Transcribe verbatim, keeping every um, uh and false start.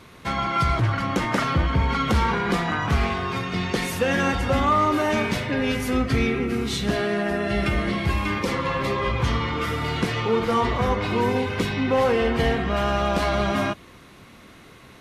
Sve na tvome licu piše, u tom oku boje neba.